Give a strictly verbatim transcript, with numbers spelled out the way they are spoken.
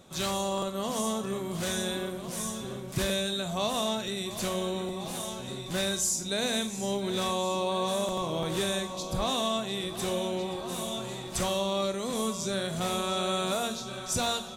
جان و روح دلهایی تو مثل مولا یکتایی تو تا روز حشر